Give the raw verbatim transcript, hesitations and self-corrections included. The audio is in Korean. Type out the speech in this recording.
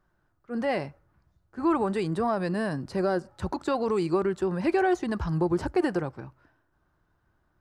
그런데 그거를 먼저 인정하면은 제가 적극적으로 이거를 좀 해결할 수 있는 방법을 찾게 되더라고요.